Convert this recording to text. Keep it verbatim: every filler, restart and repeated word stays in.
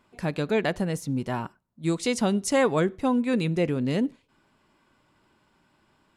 가격을 나타냈습니다. 뉴욕시 전체 월평균 임대료는